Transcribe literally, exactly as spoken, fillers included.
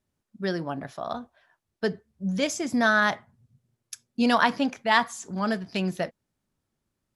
really wonderful. But this is not, you know, I think that's one of the things that